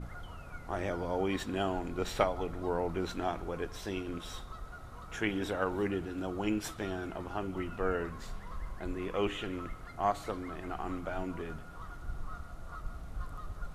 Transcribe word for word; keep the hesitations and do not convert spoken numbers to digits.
I have always known the solid world is not what it seems. Trees are rooted in the wingspan of hungry birds, and the ocean awesome and unbounded.